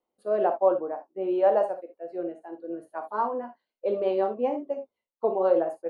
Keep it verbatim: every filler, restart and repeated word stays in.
uso de la pólvora debido a las afectaciones tanto en nuestra fauna, el medio ambiente, como de las personas.